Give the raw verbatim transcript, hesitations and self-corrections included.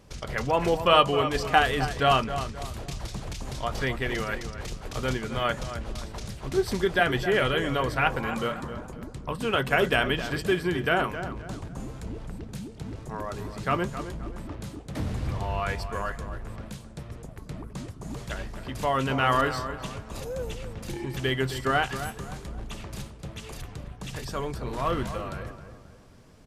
Okay, one more furball and this cat is done. I think, anyway. I don't even know. I'm doing some good damage here. I don't even know what's happening, but I was doing okay damage. This dude's nearly down. Alrighty, is he coming? Nice, bro. Okay, keep firing them arrows. Seems to be a good strat. Takes so long to load, though.